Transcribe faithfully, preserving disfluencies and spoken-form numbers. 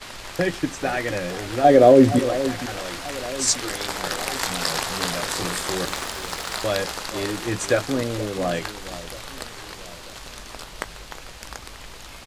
It's not gonna. It's not gonna always be like kind of like scream or you know, that sort of force. But it, it's definitely like